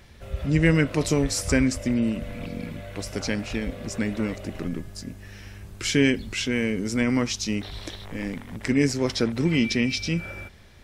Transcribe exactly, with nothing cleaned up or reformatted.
Nie wiemy, po co sceny z tymi postaciami się znajdują w tej produkcji. Przy, przy znajomości gry, zwłaszcza drugiej części,